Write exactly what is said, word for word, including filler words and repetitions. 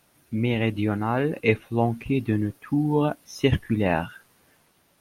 méridionale est flanquée d'une tour circulaire.